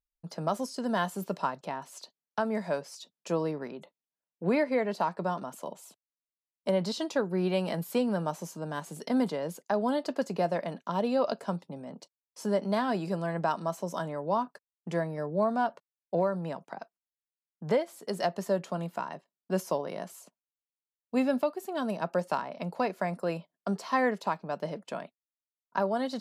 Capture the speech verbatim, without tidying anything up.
To Muscles to the Masses, the podcast. I'm your host, Julie Reed. We're here to talk about muscles. In addition to reading and seeing the Muscles to the Masses images, I wanted to put together an audio accompaniment so that now you can learn about muscles on your walk, during your warm-up, or meal prep. This is episode twenty-five, the soleus. We've been focusing on the upper thigh, and quite frankly, I'm tired of talking about the hip joint. I wanted to